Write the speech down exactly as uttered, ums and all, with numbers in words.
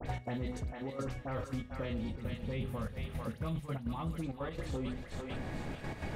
and it's worth every penny you can pay for it. It comes with a monthly rate, so you, so you